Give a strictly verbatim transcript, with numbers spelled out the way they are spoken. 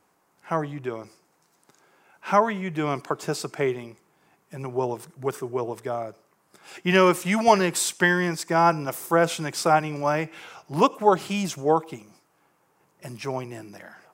How are you doing? How are you doing participating in the will of, with the will of God? You know, if you want to experience God in a fresh and exciting way, look where he's working and join in there.